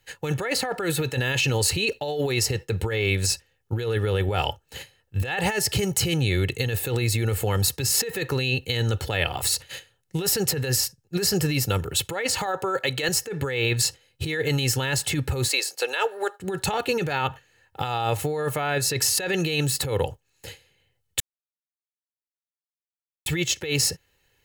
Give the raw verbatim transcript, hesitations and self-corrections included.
When Bryce Harper was with the Nationals, he always hit the Braves really, really well. That has continued in a Phillies uniform, specifically in the playoffs. Listen to this. Listen to these numbers. Bryce Harper against the Braves here in these last two postseasons. So now we're we're talking about uh, four, five, six, seven games total. Reached base